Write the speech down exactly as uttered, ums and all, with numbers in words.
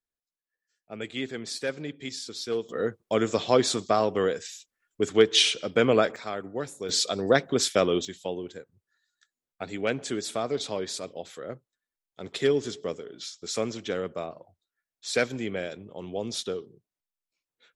And they gave him seventy pieces of silver out of the house of Baal-berith, with which Abimelech hired worthless and reckless fellows who followed him. And he went to his father's house at Ophrah and killed his brothers, the sons of Jerubbaal, seventy men on one stone.